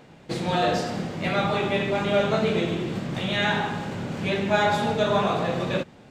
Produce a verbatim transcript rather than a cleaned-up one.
Smallest એમાં કોઈ ફેરફારની વાત નથી કરી. અહીંયા ફેરફાર શું કરવાનો છે તો કે